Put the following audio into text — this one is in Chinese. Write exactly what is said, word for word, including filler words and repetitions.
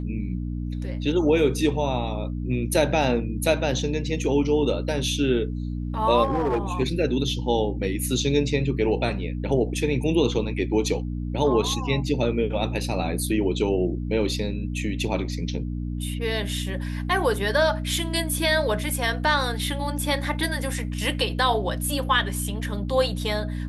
嗯，对。其实我有计划，嗯，再办再办申根签去欧洲的，但是，呃，因为我学哦生在读的时候，每一次申根签就给了我半年，然后我不确定工作的时候能给多久，然后我时间哦，计划又没有安排下来，所以我就没有先去计划这个行程。确实，哎，我觉得申根签，我之前办申根签，它真的就是只给到我计划的行程多一天，